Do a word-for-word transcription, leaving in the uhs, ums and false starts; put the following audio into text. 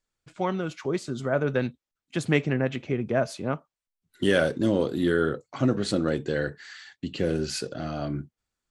form those choices rather than just making an educated guess, you know? Yeah, no, you're one hundred percent right there, because um,